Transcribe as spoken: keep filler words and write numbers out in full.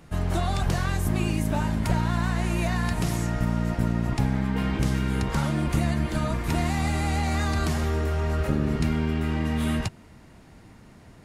Todas mis batallas, aunque no crea.